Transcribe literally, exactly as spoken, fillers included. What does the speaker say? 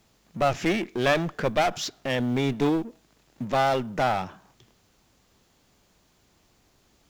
Barfi, lamb kebabs, and medu vada.